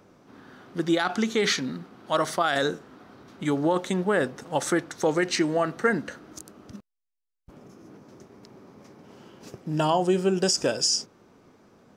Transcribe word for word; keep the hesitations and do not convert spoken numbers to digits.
with the application or a file you're working with or for which you want print. Now we will discuss